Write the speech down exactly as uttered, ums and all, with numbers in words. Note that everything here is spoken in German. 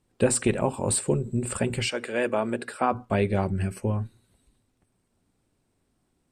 Das geht auch aus Funden fränkischer Gräber mit Grabbeigaben hervor.